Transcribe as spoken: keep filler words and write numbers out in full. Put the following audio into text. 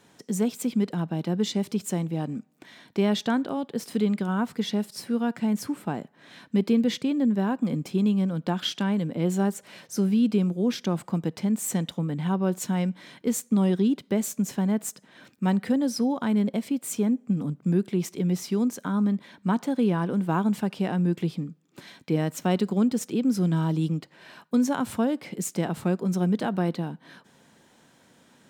sechzig Mitarbeiter beschäftigt sein werden. Der Standort ist für den Graf-Geschäftsführer kein Zufall. Mit den bestehenden Werken in Teningen und Dachstein im Elsass sowie dem Rohstoffkompetenzzentrum in Herbolzheim ist Neuried bestens vernetzt. Man könne so einen effizienten und möglichst emissionsarmen Material- und Warenverkehr ermöglichen. Der zweite Grund ist ebenso naheliegend. Unser Erfolg ist der Erfolg unserer Mitarbeiter.